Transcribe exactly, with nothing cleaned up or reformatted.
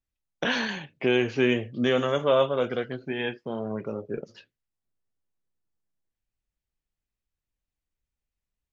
Que sí, digo, no lo he jugado, pero creo que sí es como muy conocido.